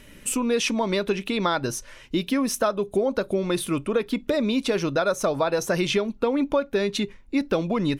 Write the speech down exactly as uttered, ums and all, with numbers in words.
neste momento de queimadas e que o Estado conta com uma estrutura que permite ajudar a salvar essa região tão importante e tão bonita.